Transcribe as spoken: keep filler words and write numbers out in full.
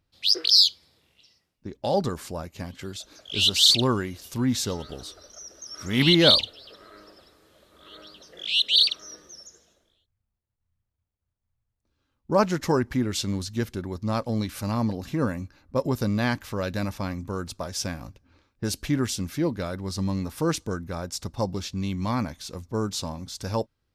The alder flycatchers is a slurry three syllables. Dreebio. Roger Tory Peterson was gifted with not only phenomenal hearing, but with a knack for identifying birds by sound. His Peterson Field Guide was among the first bird guides to publish mnemonics of bird songs to help